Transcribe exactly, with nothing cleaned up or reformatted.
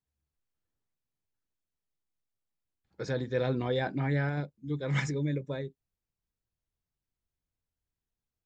O sea, literal, no había, no había lugar más gomelo para ir.